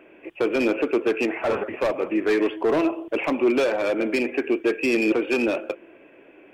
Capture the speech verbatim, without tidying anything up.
سجلنا ستة وثلاثين حالة إصابة بفيروس كورونا. الحمد لله من بين ستة وثلاثين سجلنا